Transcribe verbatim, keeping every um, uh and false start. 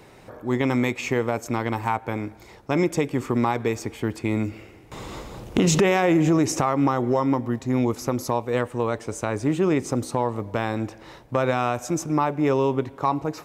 We're gonna make sure that's not gonna happen. Let me take you through my basics routine. Each day I usually start my warm-up routine with some sort of airflow exercise. Usually it's some sort of a bend, but uh, since it might be a little bit complex